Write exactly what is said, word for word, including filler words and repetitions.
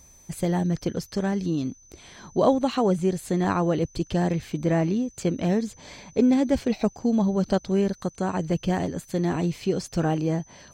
سلامة الأستراليين. وأوضح وزير الصناعة والابتكار الفيدرالي تيم إيرز إن هدف الحكومة هو تطوير قطاع الذكاء الاصطناعي في أستراليا